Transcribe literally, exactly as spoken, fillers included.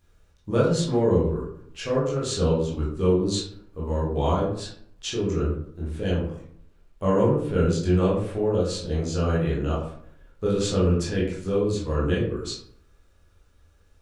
Let us, moreover, charge ourselves with those of our wives, children, and family. Our own affairs do not afford us anxiety enough. Let us undertake those of our neighbors.